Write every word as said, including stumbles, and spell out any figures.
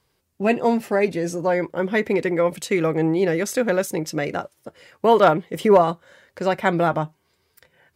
went on for ages, although I'm, I'm hoping it didn't go on for too long. And, you know, you're still here listening to me. That's well done, if you are, because I can blabber.